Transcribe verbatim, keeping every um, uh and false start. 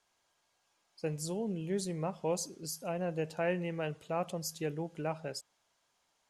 Sein Sohn Lysimachos ist einer der Teilnehmer in Platons Dialog "Laches".